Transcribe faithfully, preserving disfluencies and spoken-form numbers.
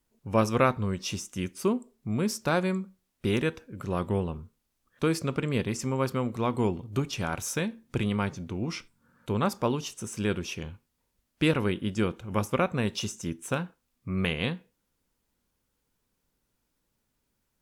Возвратную частицу мы ставим перед глаголом. То есть, например, если мы возьмем глагол «ducharse» – «принимать душ», то у нас получится следующее. Первой идет возвратная частица «me»,